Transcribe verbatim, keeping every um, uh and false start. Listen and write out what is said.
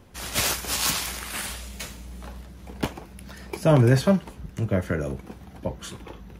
Starting with this one, I'll go for a little box